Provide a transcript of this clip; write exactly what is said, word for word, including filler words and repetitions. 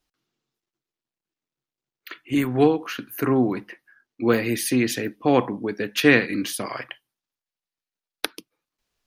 He walks through it, where he sees a pod with a chair inside.